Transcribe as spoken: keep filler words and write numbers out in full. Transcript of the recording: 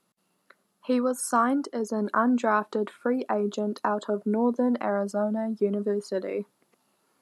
He was signed as an undrafted free agent out of Northern Arizona University.